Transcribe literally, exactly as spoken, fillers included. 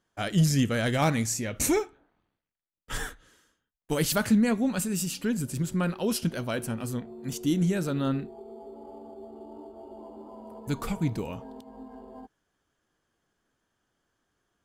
Ja, easy, war ja gar nichts hier. Pff. Boah, ich wackel mehr rum, als dass ich still sitze. Ich muss meinen Ausschnitt erweitern. Also nicht den hier, sondern The Corridor.